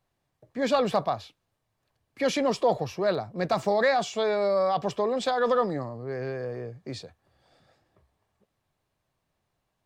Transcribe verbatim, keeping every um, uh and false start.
Ποιους άλλους θα πας? Ποιος είναι ο στόχος σου? Έλα. Μεταφορέας ε, αποστολών σε αεροδρόμιο ε, ε, είσαι.